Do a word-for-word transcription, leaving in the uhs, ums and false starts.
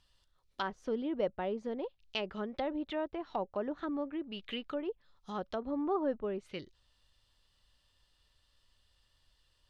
পাচলিৰ বেপাৰীজনে এঘণ্টাৰ ভিতৰতে সকলো সামগ্ৰী বিক্ৰী কৰি হতভম্ব হৈ পৰিছিল।